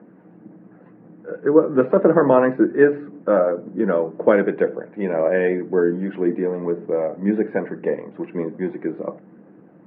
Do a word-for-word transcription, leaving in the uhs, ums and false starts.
Well, the stuff in harmonics is, uh, you know, quite a bit different. You know, A, we're usually dealing with uh, music-centric games, which means music is up